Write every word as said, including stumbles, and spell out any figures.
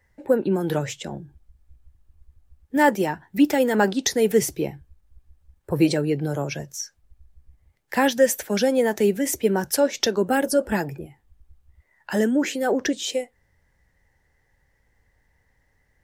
ciepłem i mądrością. Nadia, witaj na magicznej wyspie, powiedział jednorożec. Każde stworzenie na tej wyspie ma coś, czego bardzo pragnie, ale musi nauczyć się